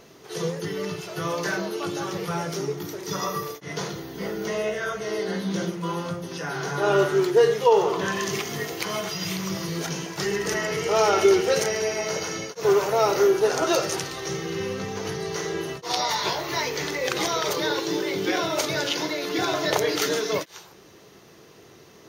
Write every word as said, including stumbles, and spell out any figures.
하나, 둘, 셋, 이거. 하나, 둘, 셋. 하나, 둘, 셋, 포즈.